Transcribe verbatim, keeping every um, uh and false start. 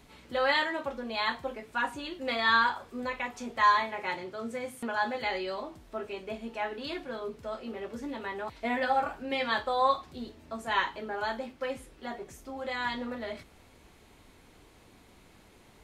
Le voy a dar una oportunidad porque fácil me da una cachetada en la cara. Entonces, en verdad me la dio porque desde que abrí el producto y me lo puse en la mano, el olor me mató y, o sea, en verdad después la textura no me lo dejé.